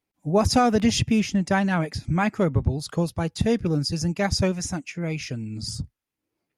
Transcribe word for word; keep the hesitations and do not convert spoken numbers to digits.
What are the distribution and dynamics of microbubbles caused by turbulences and gas oversaturations?